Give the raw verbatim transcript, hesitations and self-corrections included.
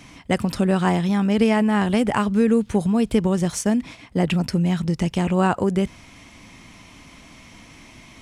La contrôleur aérien Mariana Arled Arbelot pour Moïse Brotherson, l'adjointe au maire de Takaroa Odette